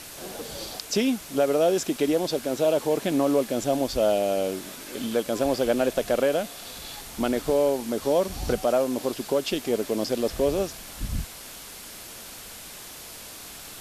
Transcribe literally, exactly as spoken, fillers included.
Sí, la verdad es que queríamos alcanzar a Jorge, no lo alcanzamos a, le alcanzamos a ganar esta carrera. Manejó mejor, prepararon mejor su coche, hay que reconocer las cosas.